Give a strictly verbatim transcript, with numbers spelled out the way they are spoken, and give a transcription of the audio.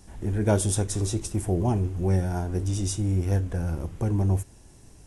In regards to Section sixty-four one, where the G C C had a appointment of